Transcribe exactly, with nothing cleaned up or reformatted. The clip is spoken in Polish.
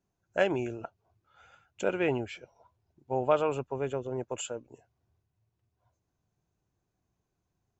Emil czerwienił się, bo uważał, że powiedział to niepotrzebnie.